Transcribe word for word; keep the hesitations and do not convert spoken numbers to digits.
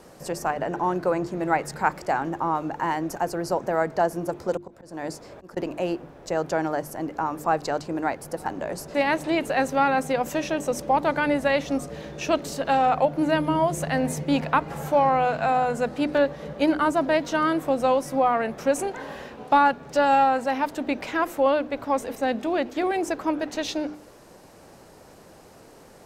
an ongoing human rights crackdown, um, and as a result there are dozens of political prisoners, including eight jailed journalists and um, five jailed human rights defenders. The athletes as well as the officials, the sport organizations should uh, open their mouths and speak up for uh, the people in Azerbaijan, for those who are in prison. But uh, they have to be careful, because if they do it during the competition,